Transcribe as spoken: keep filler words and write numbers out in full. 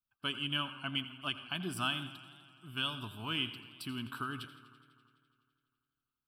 But you know, I mean, like I designed Veil the Void to encourage